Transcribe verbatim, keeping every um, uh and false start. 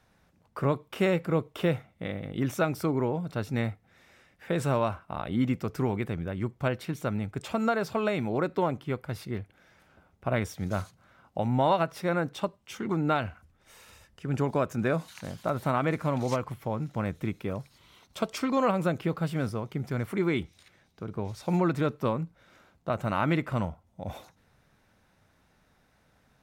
그렇게 그렇게 예, 일상 속으로 자신의 회사와 아, 일이 또 들어오게 됩니다. 육팔칠삼 님, 그 첫날의 설레임 오랫동안 기억하시길 바라겠습니다. 엄마와 같이 가는 첫 출근날 기분 좋을 것 같은데요. 네, 따뜻한 아메리카노 모바일 쿠폰 보내드릴게요. 첫 출근을 항상 기억하시면서 김태현의 프리웨이 또 그리고 선물로 드렸던 따뜻한 아메리카노 어,